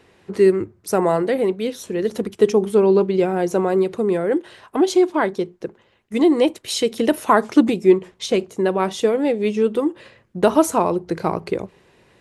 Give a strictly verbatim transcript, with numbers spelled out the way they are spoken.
yaptığım zamandır hani bir süredir tabii ki de çok zor olabiliyor, her zaman yapamıyorum ama şey fark ettim, güne net bir şekilde farklı bir gün şeklinde başlıyorum ve vücudum daha sağlıklı kalkıyor.